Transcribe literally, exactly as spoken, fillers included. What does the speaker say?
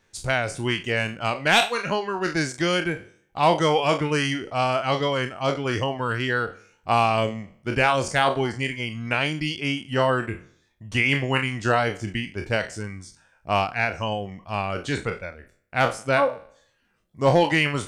this past weekend. Uh, Matt went Homer with his good. I'll go ugly. Uh, I'll go an ugly Homer here. Um, the Dallas Cowboys needing a ninety-eight yard game-winning drive to beat the Texans uh, at home. Uh, just pathetic. Abs- that, the whole game was